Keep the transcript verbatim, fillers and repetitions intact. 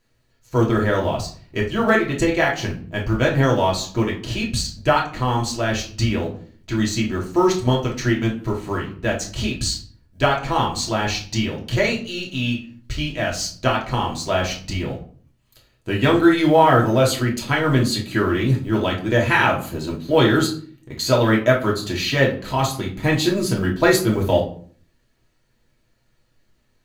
Further hair loss. If you're ready to take action and prevent hair loss, go to keeps.com slash deal to receive your first month of treatment for free. That's keeps.com slash deal. K E E P S dot com slash deal. The younger you are, the less retirement security you're likely to have, as employers accelerate efforts to shed costly pensions and replace them with all